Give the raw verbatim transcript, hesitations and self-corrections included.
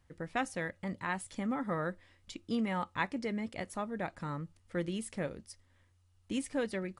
your professor and ask him or her to email academic at solver dot com for these codes. These codes are required